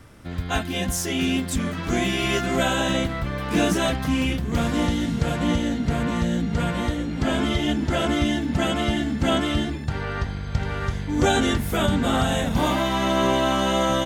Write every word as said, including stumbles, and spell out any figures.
I can't seem to breathe right, 'cause I keep running, running, running, running, running, running, running, running, running from my heart.